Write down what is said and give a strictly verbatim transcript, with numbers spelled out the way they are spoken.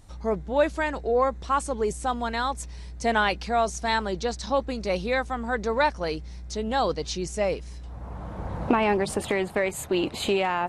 her boyfriend or possibly someone else. Tonight, Carol's family just hoping to hear from her directly to know that she's safe. My younger sister is very sweet. She uh,